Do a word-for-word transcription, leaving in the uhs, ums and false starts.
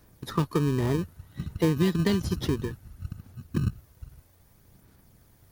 Le territoire communal est vers d'altitude.